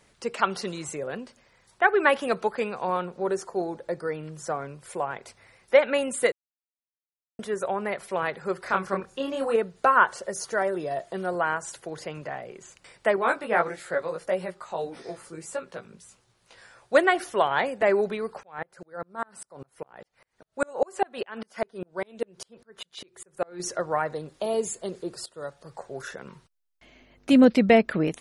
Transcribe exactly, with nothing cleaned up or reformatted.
to come to New Zealand, they'll be making a booking on what is called a green zone flight. That means that passengers on that flight who have come from anywhere but Australia in the last fourteen days. They won't be able to travel if they have cold or flu symptoms. When they fly, they will be required to wear a mask on the flight. We'll also be undertaking random temperature checks of those arriving as an extra precaution. Timothy Beckwith,